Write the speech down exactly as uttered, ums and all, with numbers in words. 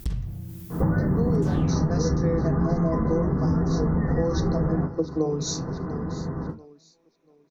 Two events vested and no more gold mines forced the mill to close.